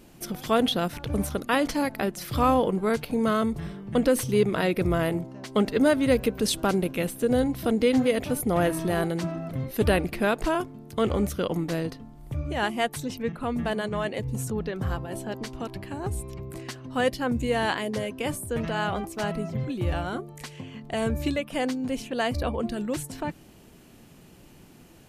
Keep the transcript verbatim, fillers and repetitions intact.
unsere Freundschaft, unseren Alltag als Frau und Working Mom und das Leben allgemein. Und immer wieder gibt es spannende Gästinnen, von denen wir etwas Neues lernen. Für deinen Körper und unsere Umwelt. Ja, herzlich willkommen bei einer neuen Episode im Haarweisheiten-Podcast. Heute haben wir eine Gästin da, und zwar die Julia. Ähm, viele kennen dich vielleicht auch unter Lustfaktor.